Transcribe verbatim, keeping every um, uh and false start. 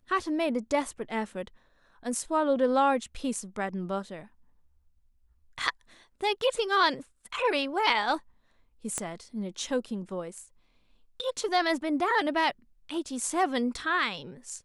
Hatton made a desperate effort and swallowed a large piece of bread and butter. "They're getting on very well," he said in a choking voice. "Each of them has been down about eighty-seven times."